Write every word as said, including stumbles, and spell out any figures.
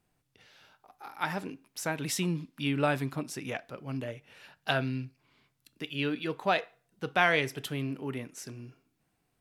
I haven't sadly seen you live in concert yet, but one day, um, that you you're quite the barriers between audience and